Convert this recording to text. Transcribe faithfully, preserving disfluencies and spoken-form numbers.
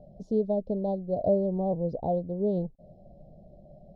see if I can knock the other marbles out of the ring.